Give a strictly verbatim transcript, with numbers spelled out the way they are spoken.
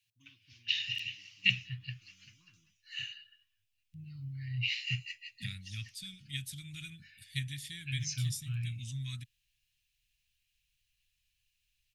No way. Yani yaptığım yatırımların hedefi benim so kesinlikle funny. uzun vadeli